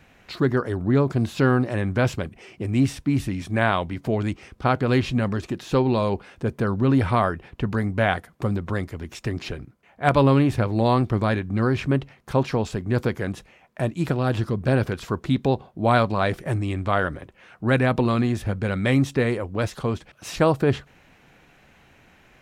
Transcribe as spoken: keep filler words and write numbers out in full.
trigger a real concern and investment in these species now before the population numbers get so low that they're really hard to bring back from the brink of extinction. Abalones have long provided nourishment, cultural significance, and ecological benefits for people, wildlife, and the environment. Red abalones have been a mainstay of West Coast shellfish